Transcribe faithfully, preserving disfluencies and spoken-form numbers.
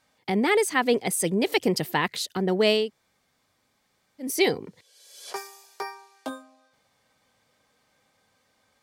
And that is having a significant effect on the way we consume.